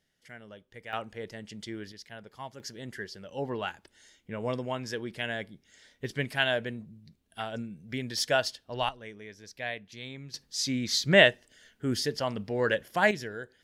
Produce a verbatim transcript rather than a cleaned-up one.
trying to like pick out and pay attention to is just kind of the conflicts of interest and the overlap. You know, one of the ones that we kind of, it's been kind of been uh, being discussed a lot lately is this guy, James C. Smith, who sits on the board at Pfizer,